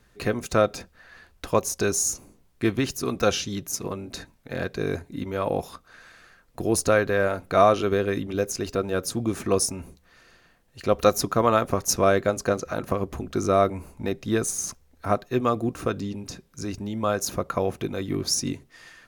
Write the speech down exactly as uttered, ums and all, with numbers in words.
gekämpft hat, trotz des Gewichtsunterschieds, und er hätte ihm ja auch, Großteil der Gage wäre ihm letztlich dann ja zugeflossen. Ich glaube, dazu kann man einfach zwei ganz, ganz einfache Punkte sagen. Nate Diaz hat immer gut verdient, sich niemals verkauft in der U F C.